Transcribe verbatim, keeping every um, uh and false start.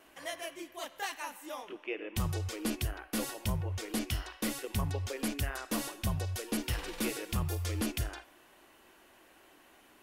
Le dedico esta canción. Tú quieres mambo felina, tomo mambo felina. Esto es mambo felina, vamos al mambo felina. Tú quieres mambo felina.